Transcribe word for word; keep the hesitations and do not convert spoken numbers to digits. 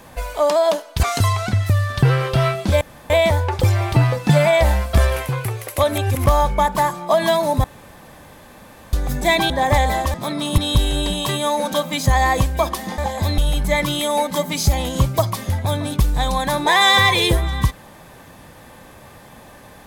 Oh, yeah, yeah. Oni kimbo pata, olohun ma. Jenny darela, oni ni ohun tó fi ṣàlàyé pọ̀. Oni Jenny ohun tó fi ṣẹ̀yìn pọ̀. Oni I wanna marry you.